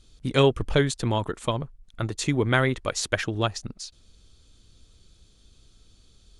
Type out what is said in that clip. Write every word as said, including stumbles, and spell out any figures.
The Earl proposed to Margaret Farmer, and the two were married by special licence.